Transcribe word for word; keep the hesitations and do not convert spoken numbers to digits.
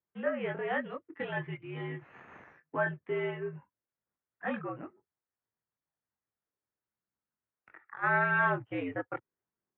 En la vida real, ¿no? Porque en la serie es Walter algo, ¿no? Ah, ok, esa parte.